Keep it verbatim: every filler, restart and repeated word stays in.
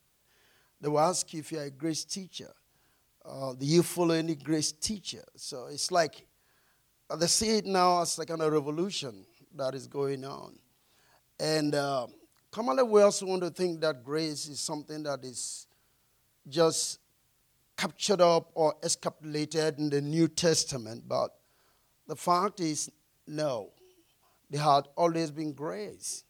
They will ask you if you're a grace teacher. Uh, do you follow any grace teacher? So it's like, uh, they see it now as like kind of revolution that is going on. And uh, commonly we also want to think that grace is something that is just captured up or escapulated in the New Testament. But the fact is, no. There had always been grace.